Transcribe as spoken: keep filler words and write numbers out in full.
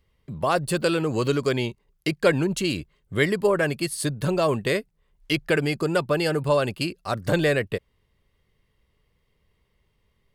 బాధ్యతలను వదులుకొని ఇక్కడ్నుంచి వెళ్ళిపోవడానికి సిద్ధంగా ఉంటే, ఇక్కడ మీకున్న పని అనుభవానికి అర్థం లేనట్టే.